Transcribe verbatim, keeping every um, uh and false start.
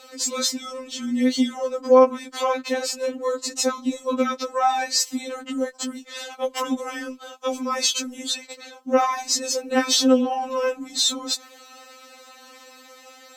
It's Les Newton Junior here on the Broadway Podcast Network to tell you about the Rise Theater Directory, a program of Maestro Music. Rise is a national online resource